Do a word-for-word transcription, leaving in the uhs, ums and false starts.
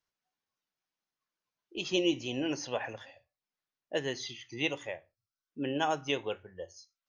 I tin i d-yennan ṣṣbaḥ lxir, ad as-yefk di lxir, mennaɣ ad d-yagar fell-as.